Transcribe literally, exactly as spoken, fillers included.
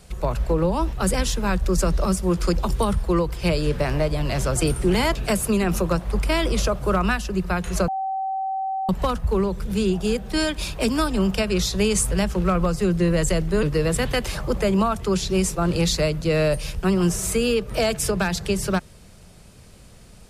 Parkoló. Az első változat az volt, hogy a parkolók helyében legyen ez az épület. Ezt mi nem fogadtuk el, és akkor a második változat a parkolók végétől egy nagyon kevés részt lefoglalva az zöldövezetből, zöldövezetet, ott egy martós rész van, és egy nagyon szép egyszobás, kétszobás